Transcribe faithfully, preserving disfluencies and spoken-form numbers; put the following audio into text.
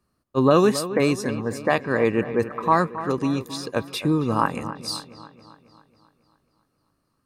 The lowest basin was decorated with carved reliefs of two lions.